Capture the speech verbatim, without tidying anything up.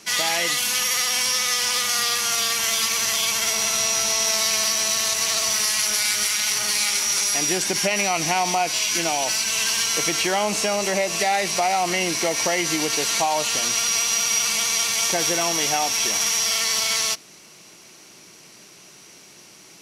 Side. And just depending on how much, you know, if it's your own cylinder heads, guys, by all means go crazy with this polishing, because it only helps you.